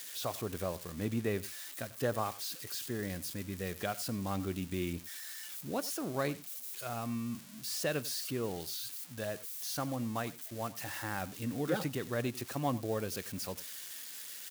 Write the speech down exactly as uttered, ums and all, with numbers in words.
software developer. Maybe they've got DevOps experience. Maybe they've got some MongoDB. What's the right um, set of skills that someone might want to have in order yeah. to get ready to come on board as a consultant?